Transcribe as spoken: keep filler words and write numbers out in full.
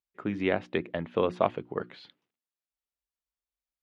ecclesiastic and philosophic works.